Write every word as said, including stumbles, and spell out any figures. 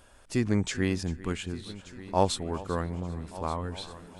Seedling trees and bushes also were growing among the flowers.